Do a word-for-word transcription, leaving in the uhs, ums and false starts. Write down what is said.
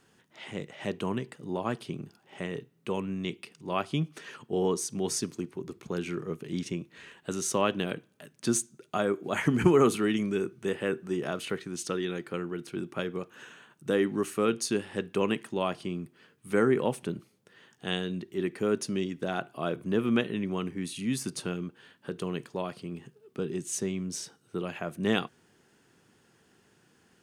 hedonic liking, hedonic liking, or more simply put, the pleasure of eating. As a side note, just I, I remember when I was reading the the the abstract of the study and I kind of read through the paper, they referred to hedonic liking very often. And it occurred to me that I've never met anyone who's used the term hedonic liking, but it seems that I have now.